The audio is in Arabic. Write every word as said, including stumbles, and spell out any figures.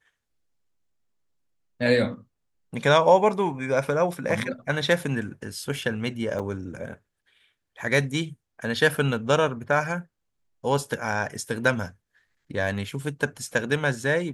ايوه. لكن هو برضه بيبقى في الاول وفي الاخر، انا شايف ان ال- السوشيال ميديا او ال- الحاجات دي، انا شايف ان الضرر بتاعها هو است- ع- استخدامها. يعني شوف انت بتستخدمها ازاي،